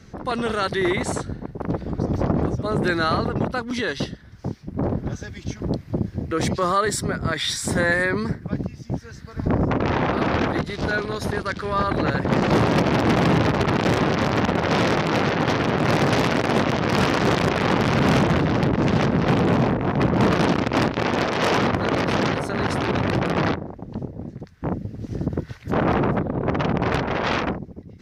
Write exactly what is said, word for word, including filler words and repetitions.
Pan Radis, pan Zdenal, no tak můžeš. Já se vychču. Došpahali jsme až sem. A viditelnost je takováhle.